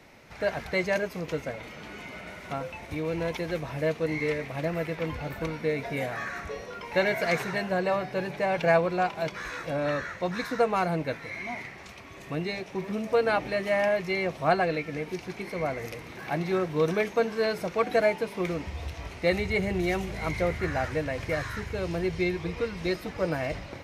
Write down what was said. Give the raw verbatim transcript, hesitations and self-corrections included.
तर अत्याचारच होतच आहे. हां इवन त्याचं भाड्या पण दे भाड्यामध्ये पण भरपूर ते हे आहे. तरच ॲक्सिडेंट झाल्यावर तरच त्या ड्रायव्हरला पब्लिकसुद्धा मारहाण करते. म्हणजे कुठून पण आपल्या ज्या जे व्हावं लागले की नाही ते चुकीचं व्हावं लागले. आणि जे गव्हर्मेंट पण सपोर्ट करायचं सोडून त्यांनी जे हे नियम आमच्यावरती लादलेला आहे ते अचूक म्हणजे बे बिलकुल बेचूक पण आहे.